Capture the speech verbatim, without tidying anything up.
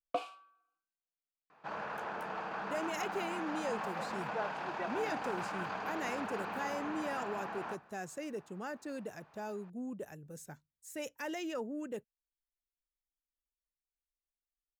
Da me ake yin miyar taushe? Miyar taushe ana yin ta da kayan miya wato tattasai da tumatur da attarugu da albasa, sai alayyahu da